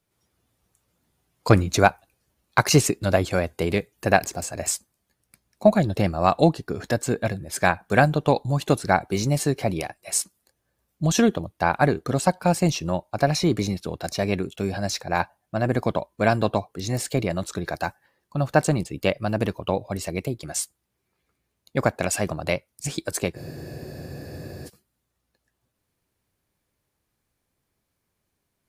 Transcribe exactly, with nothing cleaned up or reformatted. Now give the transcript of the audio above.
こんにちは。アクシスの代表をやっている多田翼です。今回のテーマは大きくふたつあるんですが、ブランドともう一つがビジネスキャリアです。面白いと思ったあるプロサッカー選手の新しいビジネスを立ち上げるという話から学べること、ブランドとビジネスキャリアの作り方、このふたつについて学べることを掘り下げていきます。よかったら最後までぜひお付き合いください。